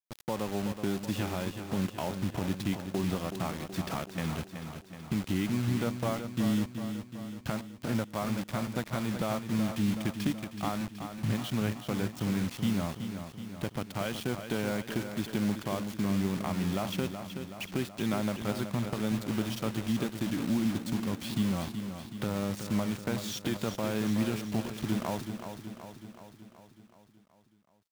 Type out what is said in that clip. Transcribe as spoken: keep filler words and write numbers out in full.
Herausforderung für Sicherheit und Außenpolitik unserer Tage. Zitat Ende. Hingegen hinterfragt die, hinterfragen die Kanzlerkandidaten die Kritik an Menschenrechtsverletzungen in China. Der Parteichef der Christlich-Demokratischen Union, Armin Laschet, spricht in einer Pressekonferenz über die Strategie der C D U in Bezug auf China. Das Manifest steht dabei im Widerspruch zu den Außen